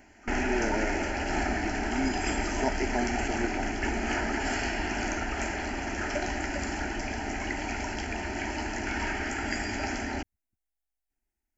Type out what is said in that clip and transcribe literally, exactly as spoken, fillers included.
et, euh, ils sont étendus sur le temps.